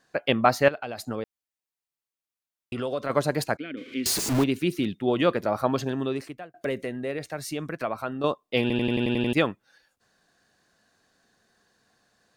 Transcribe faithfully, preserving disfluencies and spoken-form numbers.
en base a las novedades. Y luego otra cosa que está claro, es muy difícil, tú o yo, que trabajamos en el mundo digital, pretender estar siempre trabajando en la innovación.